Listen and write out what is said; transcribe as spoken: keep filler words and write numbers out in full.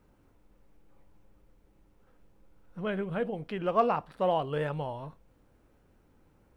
ทำไมถึงให้ผมกินแล้วก็หลับตลอดเลยอะหมอ